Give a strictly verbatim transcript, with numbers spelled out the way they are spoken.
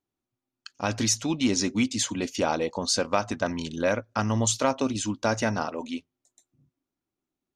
Altri studi eseguiti sulle fiale conservate da Miller hanno mostrato risultati analoghi.